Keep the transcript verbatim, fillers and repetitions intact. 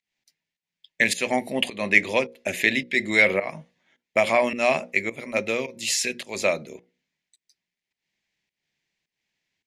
Elle se rencontre dans des grottes à Felipe Guerra, Barahona et Governador Dix-Sept Rosado.